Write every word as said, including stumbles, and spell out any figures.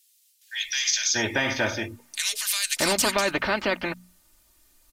Great, thanks, Jesse. Great, thanks, Jesse. And we'll provide the contact. And we'll provide the contact.